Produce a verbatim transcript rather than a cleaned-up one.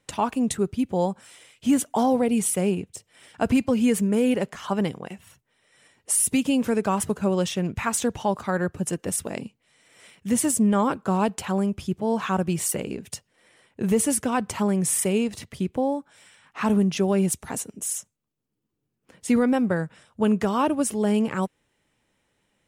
talking to a people he has already saved, a people he has made a covenant with. Speaking for the Gospel Coalition, Pastor Paul Carter puts it this way: this is not God telling people how to be saved. This is God telling saved people how to enjoy his presence. See, remember, when God was laying out